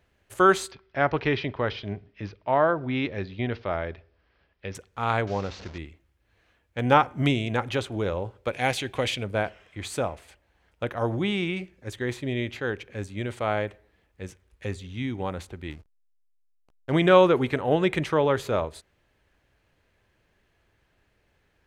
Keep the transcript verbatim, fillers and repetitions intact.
First application question is, are we as unified as I want us to be? And not me, not just Will, but ask your question of that yourself. Like, are we as Grace Community Church as unified as, as you want us to be? And we know that we can only control ourselves.